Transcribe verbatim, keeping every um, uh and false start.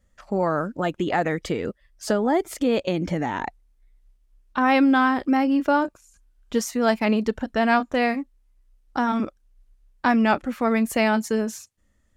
horror like the other two. So let's get into that. I am not Maggie Fox. Just feel like I need to put that out there. Um, I'm not performing seances.